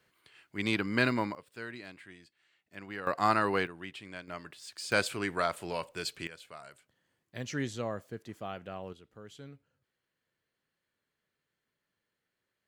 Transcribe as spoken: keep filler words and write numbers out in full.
We need a minimum of thirty entries, and we are on our way to reaching that number to successfully raffle off this P S five. Entries are fifty-five dollars a person.